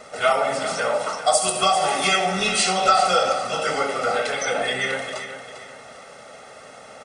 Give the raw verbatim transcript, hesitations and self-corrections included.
A spus, Doamne, eu niciodată nu te voi trăda.